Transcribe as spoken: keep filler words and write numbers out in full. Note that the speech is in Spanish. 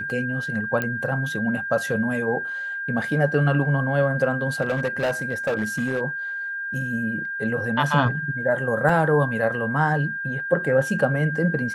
pequeños en el cual entramos en un espacio nuevo. Imagínate un alumno nuevo entrando a un salón de clase ya establecido y eh, los demás Ajá. empiezan a mirarlo raro, a mirarlo mal, y es porque básicamente en principio